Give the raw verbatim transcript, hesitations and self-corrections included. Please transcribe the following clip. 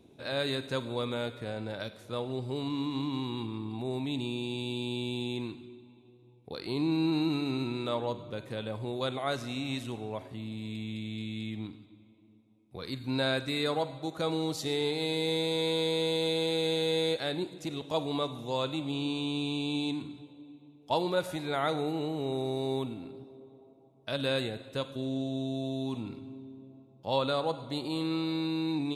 آية وما كان أكثرهم مؤمنين وإن ربك لهو العزيز الرحيم وإذ نادي ربك موسى أن ائت القوم الظالمين قوم فرعون ألا يتقون قال رب إني